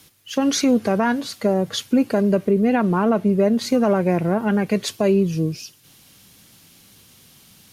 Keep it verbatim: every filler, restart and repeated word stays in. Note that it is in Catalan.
Són ciutadans que expliquen de primera mà la vivència de la guerra en aquests països.